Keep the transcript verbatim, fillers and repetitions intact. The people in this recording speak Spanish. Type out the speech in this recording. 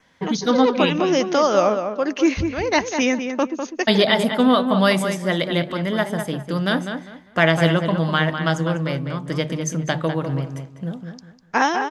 Nosotros ponemos de todo, porque no era así entonces. Oye, así como, como dices, o sea, le, le pones las aceitunas para hacerlo como más, más gourmet, ¿no? Entonces ya tienes un taco gourmet, ¿no? Ah,